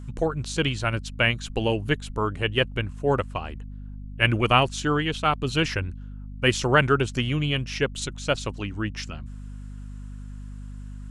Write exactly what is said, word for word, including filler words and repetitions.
Important cities on its banks below Vicksburg had yet been fortified, and without serious opposition, they surrendered as the Union ships successively reached them.